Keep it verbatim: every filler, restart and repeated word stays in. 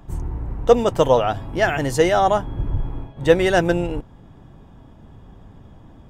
قمة الروعة، يعني سيارة جميلة من